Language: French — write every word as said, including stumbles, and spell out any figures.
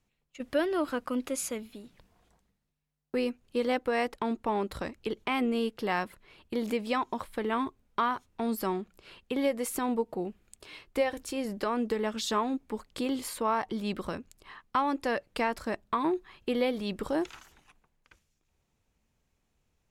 Tu peux nous raconter sa vie? Oui, il est poète en peintre. Il est né esclave. Il devient orphelin à onze ans. Il le descend beaucoup. Des artistes donnent de l'argent pour qu'il soit libre. À vingt-quatre ans, il est libre.